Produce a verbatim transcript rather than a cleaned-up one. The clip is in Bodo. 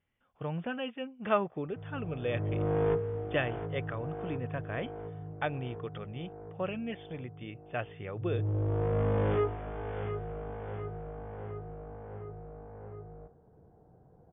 रंजानायजों गावखौनो थाल मोनलायाखै, जाय एकाउन्ट खुलिनो थाखाय आंनि गथ'नि फरेन नेशनेलिटी जासेयावबो